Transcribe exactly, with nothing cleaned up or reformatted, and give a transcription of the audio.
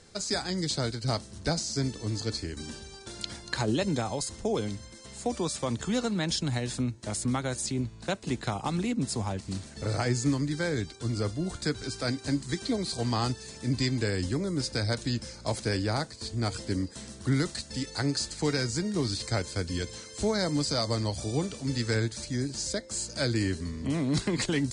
Was ihr eingeschaltet habt, das sind unsere Themen. Kalender aus Polen. Fotos von queeren Menschen helfen, das Magazin Replika am Leben zu halten. Reisen um die Welt. Unser Buchtipp ist ein Entwicklungsroman, in dem der junge Mister Happy auf der Jagd nach dem Glück die Angst vor der Sinnlosigkeit verliert. Vorher muss er aber noch rund um die Welt viel Sex erleben. Klingt